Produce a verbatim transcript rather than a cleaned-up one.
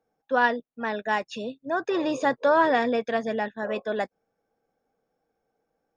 actual malgache no utiliza todas las letras del alfabeto latino.